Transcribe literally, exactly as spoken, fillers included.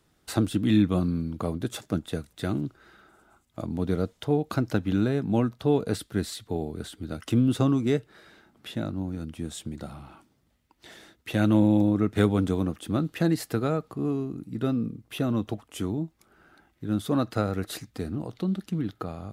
삼십일 번 가운데 첫 번째 악장 모데라토 칸타빌레 몰토 에스프레시보였습니다. 김선욱의 피아노 연주였습니다. 피아노를 배워본 적은 없지만 피아니스트가 그 이런 피아노 독주, 이런 소나타를 칠 때는 어떤 느낌일까